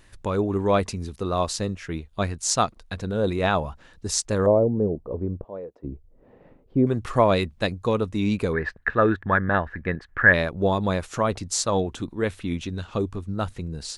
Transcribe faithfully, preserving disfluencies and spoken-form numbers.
By all the writings of the last century, I had sucked at an early hour the sterile milk of impiety. Human pride, that god of the egoist, closed my mouth against prayer, while my affrighted soul took refuge in the hope of nothingness.